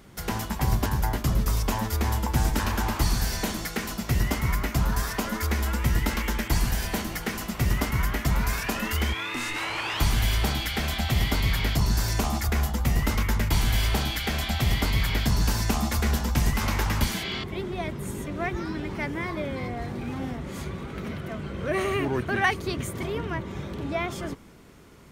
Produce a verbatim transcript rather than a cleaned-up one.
Уроки экстрима. Я сейчас